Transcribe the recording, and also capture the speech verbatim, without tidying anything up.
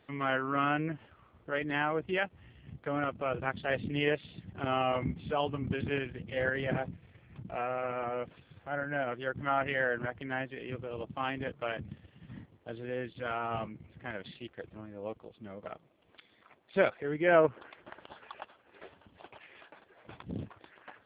my run right now with you, going up uh, the backside of Sanitas. Um, seldom visited area. Uh, I don't know if you ever come out here and recognize it, you'll be able to find it. But as it is, um, it's kind of a secret that only the locals know about. So here we go.